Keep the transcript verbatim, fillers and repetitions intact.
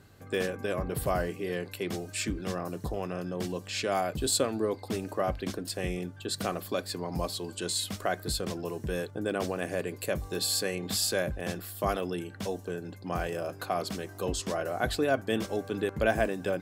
They're, they're under fire here. Cable shooting around the corner, no look shot. Just something real clean, cropped and contained. Just kind of flexing my muscles, just practicing a little bit. And then I went ahead and kept this same set and finally opened my uh, Cosmic Ghost Rider. Actually, I've been opened it, but I hadn't done